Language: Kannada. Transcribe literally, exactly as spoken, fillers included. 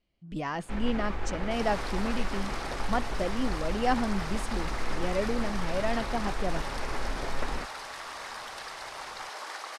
ಬ್ಯಾಸಗಿನಾಗ್ ಚೆನ್ನೈದಾಗ್ ಹ್ಯುಮಿಡಿಟಿ ಮತ್ ತಲಿ ಒಡಿಯಹಂಗ್ ಬಿಸ್ಲು ಎರಡೂ ನಂಗ್ ಹೈರಾಣಕ್ಕ ಹಾಕ್ಯಾವ.